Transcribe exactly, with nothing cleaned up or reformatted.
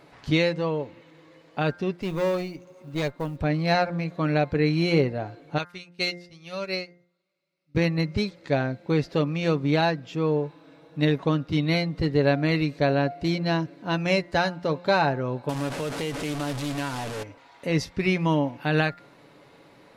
Chiedo a tutti voi di accompagnarmi con la preghiera affinché il Signore benedica questo mio viaggio nel continente dell'America Latina, a me tanto caro, come potete immaginare. Esprimo alla